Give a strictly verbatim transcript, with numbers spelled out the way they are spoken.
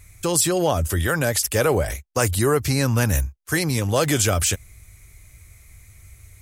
you'll want for your next getaway, like European linen, premium luggage option.